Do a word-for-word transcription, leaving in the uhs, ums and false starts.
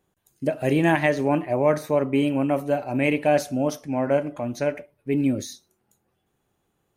The arena has won awards for being one of America's most modern concert venues.